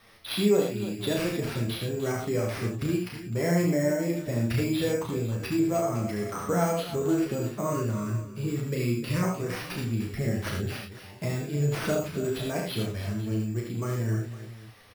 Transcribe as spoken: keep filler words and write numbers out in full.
Sheila E., Jessica Simpson, Raphael Sadiq, Mary Mary, Fantasia, Queen Latifah, Andre Crouch, the list goes on and on. He's made countless T V appearances, and even subbed for The Tonight Show Man when Ricky Minor